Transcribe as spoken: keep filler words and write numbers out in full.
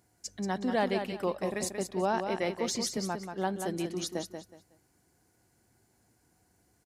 naturarekiko errespetua eta ekosistemak lantzen dituzte.